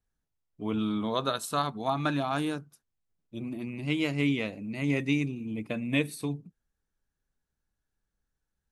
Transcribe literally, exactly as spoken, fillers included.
والوضع صعب، وهو عمال يعيط ان ان هي هي ان هي دي اللي كان نفسه.